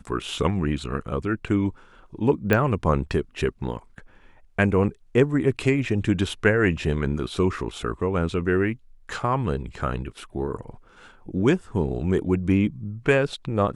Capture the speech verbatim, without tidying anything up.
for some reason or other, to look down upon Tip Chipmunk, and on every occasion to disparage him in the social circle as a very common kind of squirrel, with whom it would be best not